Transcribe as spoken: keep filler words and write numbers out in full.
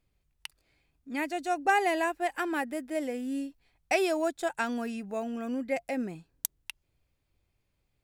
Nyadzɔdzɔgbalẽ la ƒe amadede le ɣi eye wotsɔ aŋɔ yibɔ ŋlɔ nu ɖe eme.